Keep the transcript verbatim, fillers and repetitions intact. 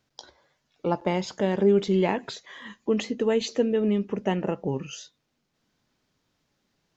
La pesca a rius i llacs constitueix també un important recurs.